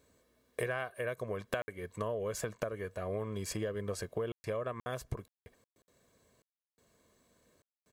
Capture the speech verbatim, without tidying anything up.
era, era como el target, ¿no? O es el target aún y sigue habiendo secuelas. Y ahora más porque